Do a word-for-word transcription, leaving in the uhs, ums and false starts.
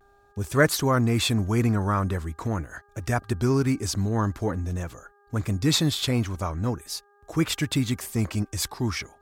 With threats to our nation waiting around every corner, adaptability is more important than ever. When conditions change without notice, quick strategic thinking is crucial.